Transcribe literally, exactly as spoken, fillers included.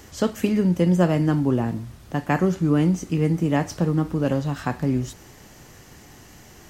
Sóc fill d'un temps de venda ambulant, de carros lluents i ben tirats per una poderosa haca llustrosa.